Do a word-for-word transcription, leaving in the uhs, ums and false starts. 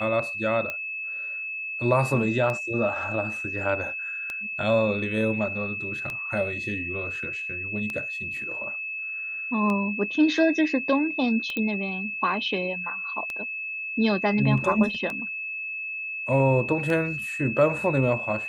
阿拉斯加的，拉斯维加斯的，阿拉斯加的，然后里面有蛮多的赌场，还有一些娱乐设施，如果你感兴趣的话。哦，我听说就是冬天去那边滑雪也蛮好的。你有在那边嗯，滑冬过雪吗？哦，冬天去班夫那边滑雪